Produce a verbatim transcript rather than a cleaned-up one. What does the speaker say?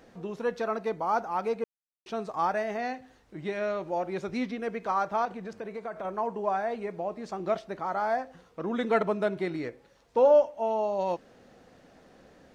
दूसरे चरण के बाद आगे के इलेक्शंस आ रहे हैं, ये और ये सतीश जी ने भी कहा था कि जिस तरीके का टर्नआउट हुआ है ये बहुत ही संघर्ष दिखा रहा है रूलिंग गठबंधन के लिए। तो